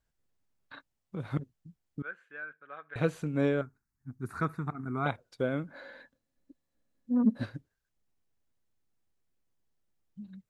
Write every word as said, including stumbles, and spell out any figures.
بس يعني فالواحد بيحس ان هي بتخفف عن الواحد، فاهم.